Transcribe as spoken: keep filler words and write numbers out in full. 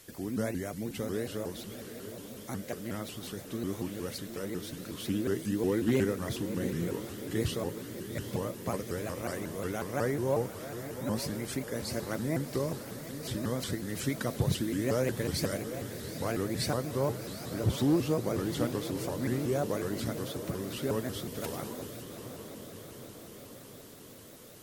secundaria muchos de esos han terminado sus estudios universitarios inclusive y volvieron a su medio, que eso es parte del arraigo. El arraigo no significa encerramiento, sino significa posibilidad de crecer, valorizando lo suyo, valorizando su familia, valorizando sus producciones, su trabajo.